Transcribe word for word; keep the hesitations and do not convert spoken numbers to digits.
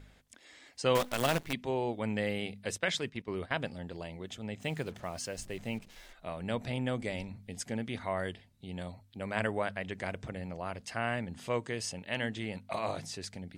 So a lot of people, when they, especially people who haven't learned a language, when they think of the process, they think, oh, no pain, no gain. It's going to be hard. You know, no matter what, I got to put in a lot of time and focus and energy, and oh, it's just going to be